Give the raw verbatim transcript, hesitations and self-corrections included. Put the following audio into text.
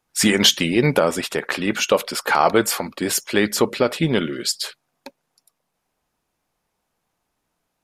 Sie entstehen, da sich der Klebstoff des Kabels vom Display zur Platine löst.